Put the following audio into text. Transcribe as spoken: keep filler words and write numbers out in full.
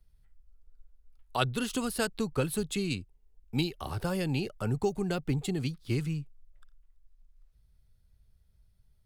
అదృష్టవశాత్తు కలిసొచ్చి మీ ఆదాయాన్ని అనుకోకుండా పెంచినవి ఏవి?